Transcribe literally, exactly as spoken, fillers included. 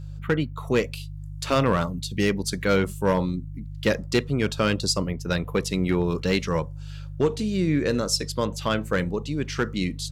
pretty quick turnaround to be able to go from get dipping your toe into something to then quitting your day job. What do you, in that six month time frame, what do you attribute